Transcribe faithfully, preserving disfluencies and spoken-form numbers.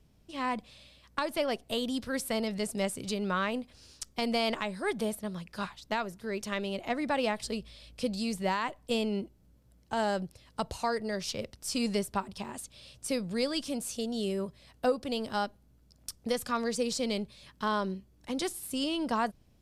had, I would say like eighty percent of this message in mind. And then I heard this and I'm like, gosh, that was great timing. And everybody actually could use that in a, a partnership to this podcast to really continue opening up this conversation and, um, and just seeing God